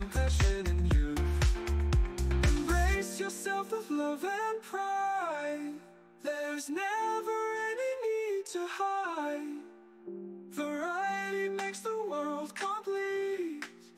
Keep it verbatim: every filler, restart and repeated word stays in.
passion in you. Embrace yourself with love and pride. There's never any need to hide. Variety makes the world complete.